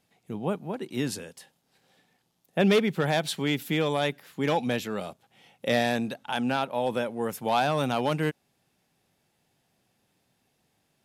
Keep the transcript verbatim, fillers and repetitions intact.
You know, what what is it? And maybe perhaps we feel like we don't measure up, and I'm not all that worthwhile, and I wonder